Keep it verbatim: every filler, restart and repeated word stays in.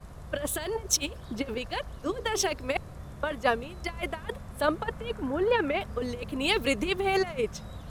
प्रसन्न छी जे विगत दू दशक मे हमर जमीन जायदाद सम्पत्तिक मूल्य मे उल्लेखनीय वृद्धि भेल अछि।